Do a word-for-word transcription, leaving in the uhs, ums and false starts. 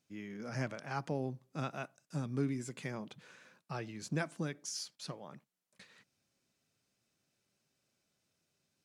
You, I have an Apple uh, uh, Movies account. I use Netflix, so on.